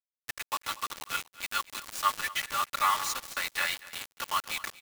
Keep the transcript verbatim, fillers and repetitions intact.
സംരക്ഷിത ഗ്രാമ സൈറ്റായി മാറ്റിയിട്ടുണ്ട്.